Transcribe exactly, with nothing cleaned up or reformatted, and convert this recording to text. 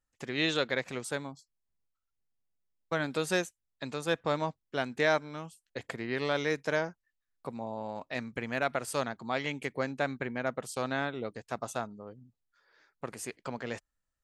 Estribillo, ¿querés que lo usemos? Bueno, entonces, entonces podemos plantearnos escribir la letra como en primera persona, como alguien que cuenta en primera persona lo que está pasando. ¿eh? Porque si, como que le